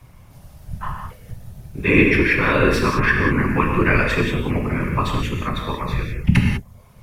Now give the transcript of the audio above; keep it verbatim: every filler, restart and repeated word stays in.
De hecho ya ha desarrollado una envoltura gaseosa como primer paso en su transformación.